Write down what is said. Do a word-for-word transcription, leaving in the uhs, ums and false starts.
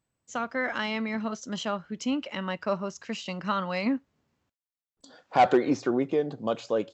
Soccer. I am your host, Michelle Hutink, and my co-host, Christian Conway. Happy Easter weekend. Much like